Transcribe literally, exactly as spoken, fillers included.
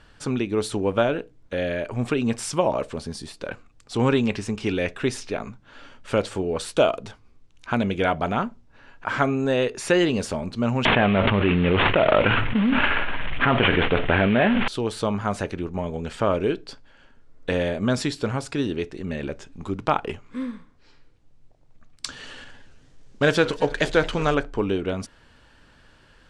som ligger och sover. Eh, hon får inget svar från sin syster. Så hon ringer till sin kille Christian för att få stöd. Han är med grabbarna. Han eh, säger inget sånt, men hon känner att hon ringer och stör. Mm. Han försöker stötta henne, så som han säkert gjort många gånger förut. Eh, men systern har skrivit i mejlet goodbye. Mm. Men efter att, och efter att hon har lagt på luren